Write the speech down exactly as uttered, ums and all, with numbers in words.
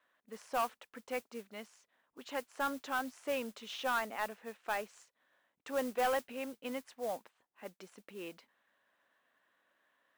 The soft protectiveness which had sometimes seemed to shine out of her face, to envelop him in its warmth, had disappeared.